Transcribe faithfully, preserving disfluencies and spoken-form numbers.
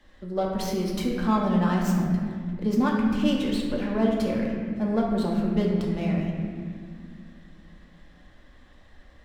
Leprosy is too common in Iceland. It is not contagious, but hereditary, and lepers are forbidden to marry.